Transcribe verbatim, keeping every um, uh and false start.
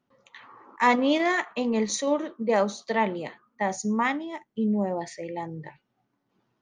Anida en el sur de Australia, Tasmania y Nueva Zelanda.